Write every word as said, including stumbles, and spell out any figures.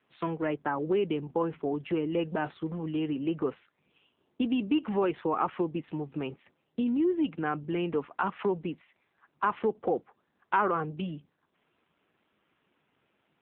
songwriter wey dem born for Ojuelegba, Surulere, Lagos. He be big voice for Afrobeat movement. His music na blend of Afrobeat, Afropop, R and B,